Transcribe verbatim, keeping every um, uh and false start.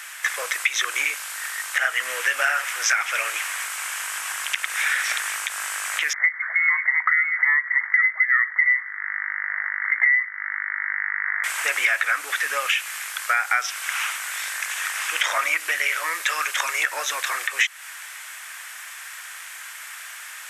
اتفاقات پیزولی، تقییم مرده و زعفرانی. نبی اکرم گفته داشت و از رودخانه بلیغان تا رودخانه آزادخان کشت